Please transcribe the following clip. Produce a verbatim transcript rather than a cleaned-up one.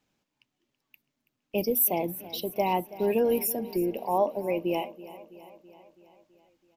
It is said Shaddad brutally subdued all Arabia.